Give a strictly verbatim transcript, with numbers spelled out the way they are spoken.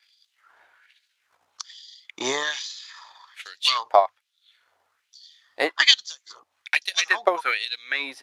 Yes. For a cheap well, pop. It, I gotta tell you something. I did, I did both of it. It amazed